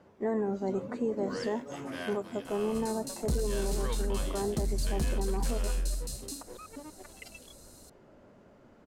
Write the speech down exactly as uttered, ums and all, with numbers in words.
none ubu bari kwibaza ngo Kagame nawe atari umuyobozi w'u Rwanda ruzagira amahoro